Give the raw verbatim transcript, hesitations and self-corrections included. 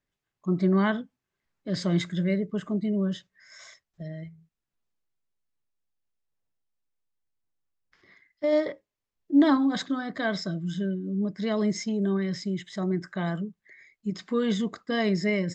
Continuar é só inscrever e depois continuas. Eh, eh, não, acho que não é caro, sabes? Eh, O material em si não é assim especialmente caro. E depois o que tens é